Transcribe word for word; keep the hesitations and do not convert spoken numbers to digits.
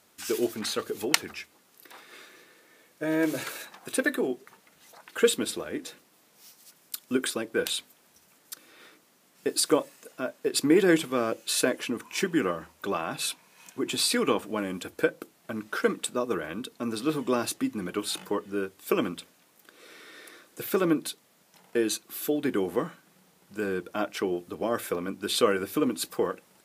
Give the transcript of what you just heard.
the open circuit voltage. Um, the typical Christmas light looks like this. It's got uh, it's made out of a section of tubular glass which is sealed off at one end to pip and crimped at the other end, and there's a little glass bead in the middle to support the filament. The filament is folded over the actual the wire filament. The sorry, the filament support